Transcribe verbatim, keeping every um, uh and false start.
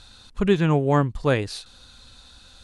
Put it in a warm place.